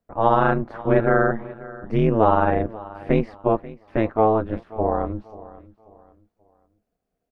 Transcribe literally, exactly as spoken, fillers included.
on Twitter, DLive, Facebook, Fakeologist forums,